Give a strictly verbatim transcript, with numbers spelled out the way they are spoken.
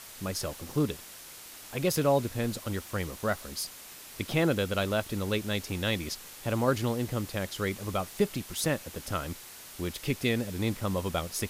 myself included. I guess it all depends on your frame of reference. The Canada that I left in the late nineteen nineties had a marginal income tax rate of about fifty percent at the time, which kicked in at an income of about sixty